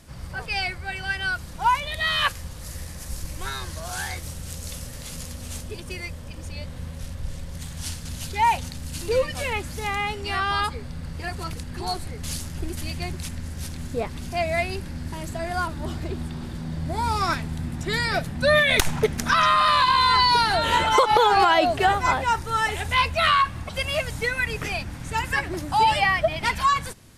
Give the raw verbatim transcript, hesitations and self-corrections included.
Okay, everybody line up. Line it up! Come on, boys. Can you see the, can you see it? Okay, do this thing, y'all. Get up closer, closer. Can you see it good? Yeah. Okay, ready? I started off, boys. One, two, three! Oh! Oh my God! Back up, boys! Back up! It didn't even do anything. Oh yeah, it did. That's why it's